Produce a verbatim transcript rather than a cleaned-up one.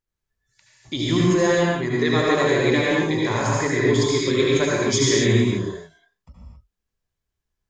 Iluntzean mende batera begiratu eta azken eguzki politak ikusi genituen.